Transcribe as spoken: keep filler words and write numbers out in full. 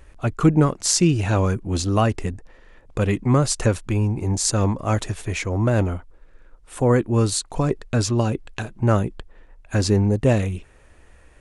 I could not see how it was lighted, but it must have been in some artificial manner, for it was quite as light at night as in the day.